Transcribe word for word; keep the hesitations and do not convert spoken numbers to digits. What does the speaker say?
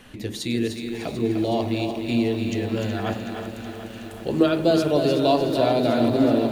تفسير حبل الله هي الجماعة. وابن عباس رضي الله تعالى عنهما